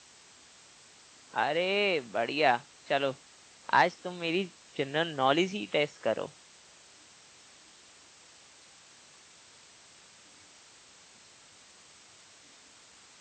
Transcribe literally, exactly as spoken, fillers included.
अरे बढ़िया, चलो आज तुम मेरी जनरल नॉलेज ही टेस्ट करो।